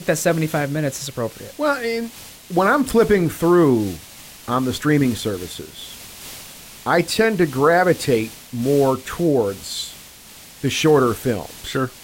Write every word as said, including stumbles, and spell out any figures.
that seventy-five minutes is appropriate. Well, I mean, when I'm flipping through on the streaming services, I tend to gravitate more towards the shorter film. Sure.